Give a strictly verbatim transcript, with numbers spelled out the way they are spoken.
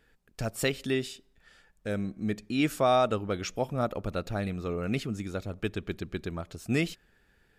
tatsächlich ähm, mit Eva darüber gesprochen hat, ob er da teilnehmen soll oder nicht und sie gesagt hat, bitte, bitte, bitte mach das nicht.